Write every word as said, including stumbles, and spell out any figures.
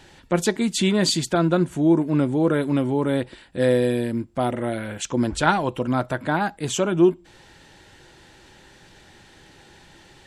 Perché i Cine si stanno dando fuori un'evore, un'evore eh, per scominciare o tornare a casa e sono ridotti